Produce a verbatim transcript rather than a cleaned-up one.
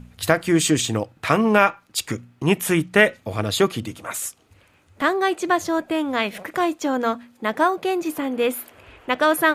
北九州市の旦過地区についてお話を聞いていきます。旦過市場商店街副会長の中尾健二さんです。中尾さん、